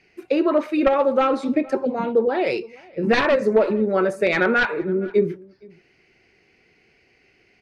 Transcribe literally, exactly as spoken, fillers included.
able to feed all the dogs you picked up along the way. That is what you want to say. And I'm not... If,